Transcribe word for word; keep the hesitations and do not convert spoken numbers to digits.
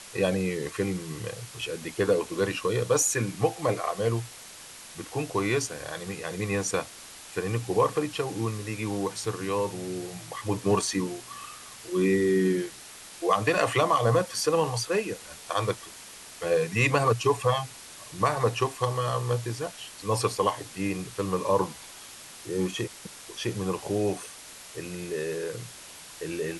يعني فيلم مش قد كده او تجاري شويه، بس المجمل اعماله بتكون كويسه. يعني مين يعني مين ينسى الفنانين الكبار، فريد شوقي والمليجي وحسين رياض ومحمود مرسي و... و... وعندنا افلام علامات في السينما المصريه. يعني انت عندك دي مهما تشوفها، مهما تشوفها ما, ما تزهقش. ناصر صلاح الدين، فيلم الارض، شيء شيء من الخوف، ال... ال...